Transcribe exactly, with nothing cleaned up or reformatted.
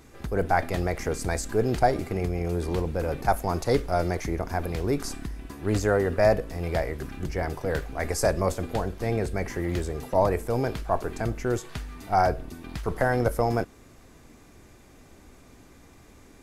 Put it back in, make sure it's nice, good and tight. You can even use a little bit of Teflon tape, uh, make sure you don't have any leaks. Re-zero your bed and you got your jam cleared. Like I said, most important thing is make sure you're using quality filament, proper temperatures, uh, preparing the filament.